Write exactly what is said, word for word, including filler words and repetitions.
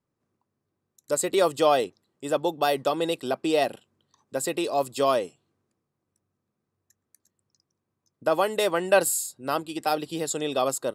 The City of Joy is a book by Dominique Lapierre. The City of Joy. The One Day Wonders नाम की किताब लिखी है सुनील गावस्कर.